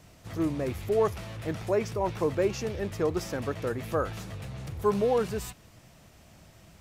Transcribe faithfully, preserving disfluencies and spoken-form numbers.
through May fourth and placed on probation until December thirty-first. For more, is this